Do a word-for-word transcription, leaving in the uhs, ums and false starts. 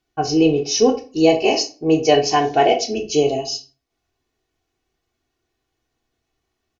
els límits sud i aquest mitjançant parets mitgeres.